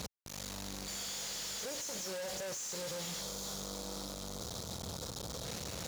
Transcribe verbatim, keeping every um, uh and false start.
тридцать девятая серия.